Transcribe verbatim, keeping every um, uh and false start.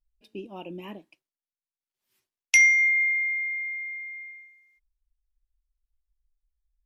to be automatic.